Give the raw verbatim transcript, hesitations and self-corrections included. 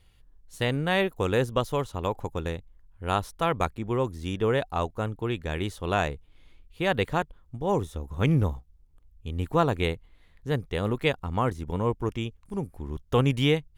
চেন্নাইৰ কলেজ বাছৰ চালকসকলে ৰাস্তাৰ বাকীবোৰক যিদৰে আওকাণ কৰি গাড়ী চলায় সেয়া দেখাত বৰ জঘন্য। এনেকুৱা লাগে যেন তেওঁলোকে আমাৰ জীৱনৰ প্ৰতি কোনো গুৰুত্ব নিদিয়ে।